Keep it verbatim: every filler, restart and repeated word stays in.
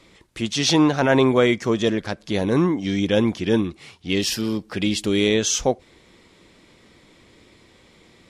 빛이신 하나님과의 교제를 갖게 하는 유일한 길은 예수 그리스도의 속